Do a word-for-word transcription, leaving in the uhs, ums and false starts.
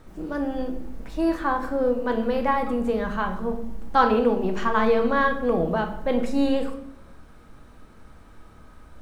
มันพี่คะคือมันไม่ได้จริงๆอะค่ะคือตอนนี้หนูมีภาระเยอะมากหนูแบบเป็นพี่